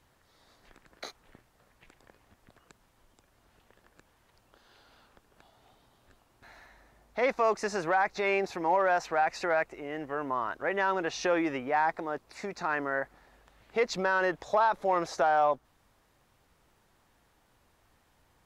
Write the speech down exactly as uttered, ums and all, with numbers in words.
Hey folks, this is Rack James from O R S Racks Direct in Vermont. Right now I'm going to show you the Yakima two-timer hitch-mounted platform style